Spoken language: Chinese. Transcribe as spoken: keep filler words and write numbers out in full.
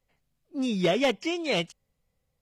你爷爷真年轻。